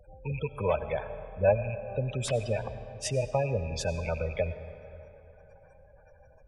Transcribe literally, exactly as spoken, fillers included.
untuk keluarga, dan tentu saja siapa yang bisa mengabaikan